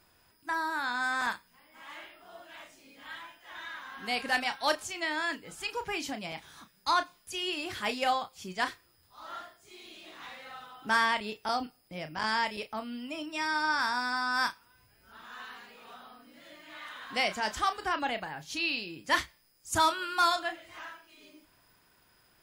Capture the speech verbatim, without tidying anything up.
따. 네, 그 다음에 어찌는 싱코페이션이에요. 어찌하여 시작. 어찌하여 말이 없, 네, 말이 없느냐. 말이 없느냐. 네, 자 처음부터 한번 해봐요. 시작. 젖먹을